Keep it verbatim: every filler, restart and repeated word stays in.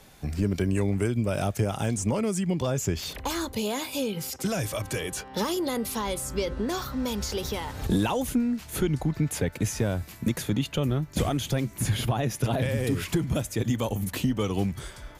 Hier mit den jungen Wilden bei R P R eins, neun Uhr siebenunddreißig. R P R hilft. Live-Update. Rheinland-Pfalz wird noch menschlicher. Laufen für einen guten Zweck ist ja nichts für dich, John, ne? Zu anstrengend, zu schweißtreibend. Hey. Du stümperst ja lieber auf dem Keyboard rum.